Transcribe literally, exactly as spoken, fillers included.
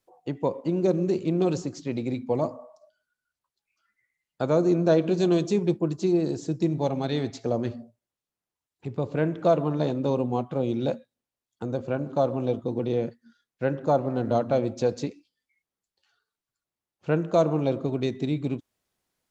இப்போ இங்க இருந்து இன்னொரு சிக்ஸ்டி டிகிரிக்கு போகலாம். அதாவது இந்த ஹைட்ரஜனை வச்சு இப்படி பிடிச்சி சுத்தின்னு போற மாதிரியே வச்சுக்கலாமே. இப்போ ஃப்ரண்ட் கார்பன்ல எந்த ஒரு மாற்றம் இல்லை. அந்த ஃப்ரண்ட் கார்பன்ல இருக்கக்கூடிய ஃப்ரண்ட் கார்பனை டாட்டா வச்சாச்சு. ஃப்ரண்ட் கார்பன்ல இருக்கக்கூடிய த்ரீ குரூப்